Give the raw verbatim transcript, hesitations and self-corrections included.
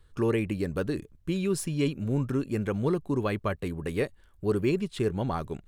Chloride என்பது P U C I மூன்று என்ற மூலக்கூறு வாய்ப்பாட்டை உடைய ஒரு வேதிச் சேர்மம் ஆகும்.